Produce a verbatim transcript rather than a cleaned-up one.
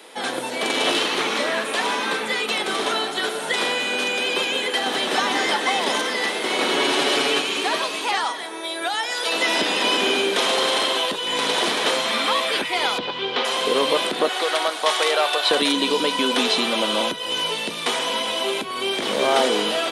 Pero ba't, ba't ko naman papahirapan sarili ko? May Q B C naman, no? Ay.